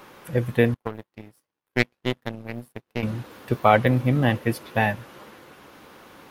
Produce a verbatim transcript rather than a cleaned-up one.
Evident qualities quickly convince the king to pardon him and his clan.